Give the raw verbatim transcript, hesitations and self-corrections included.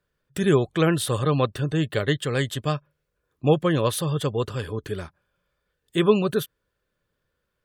ରାତିରେ ଓକଲାଣ୍ଡ ସହର ମଧ୍ୟ ଦେଇ ଗାଡ଼ି ଚଳାଇ ଯିବା ମୋ ପାଇଁ ଅସହଜ ବୋଧ ହେଉଥିଲା ଏବଂ ମୋତେ